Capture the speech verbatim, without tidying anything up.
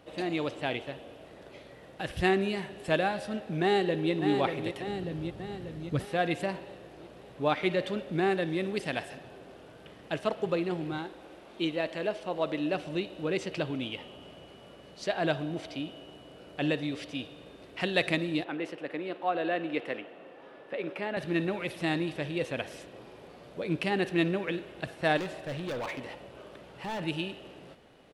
الثانية والثالثة. الثانية ثلاث ما لم ينوي واحدة، والثالثة واحدة ما لم ينوي ثلاثا. الفرق بينهما إذا تلفظ باللفظ وليست له نية، سأله المفتي الذي يفتيه هل لك نية أم ليست لك نية؟ قال لا نية لي. فإن كانت من النوع الثاني فهي ثلاث، وإن كانت من النوع الثالث فهي واحدة. هذه